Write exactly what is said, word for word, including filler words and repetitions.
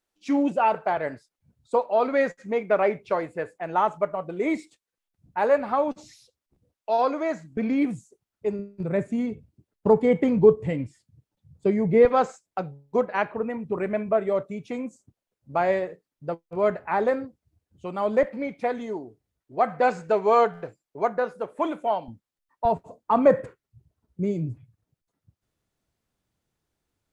choose our parents. So always make the right choices. And last but not the least, Allen House always believes in reciprocating good things. So you gave us a good acronym to remember your teachings by the word Allen. So now let me tell you, what does the word, what does the full form of Amit mean?